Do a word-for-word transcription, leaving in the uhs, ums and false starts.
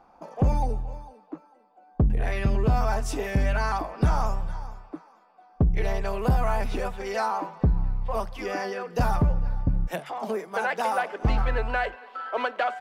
Ooh, it ain't no love, I tear it out, no. It ain't no love right here for y'all. Fuck you and your dog. I'm with my dog. When I get like a thief in the night, I'm a dog.